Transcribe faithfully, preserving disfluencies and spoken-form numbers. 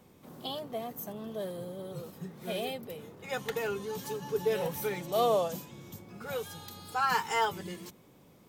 Ain't that some love? Hey, baby. You gotta put that on YouTube, put that yes, on Facebook. Lord. Crystal, find Alvin.